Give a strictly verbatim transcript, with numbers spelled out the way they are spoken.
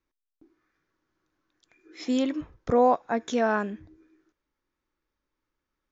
фильм про океан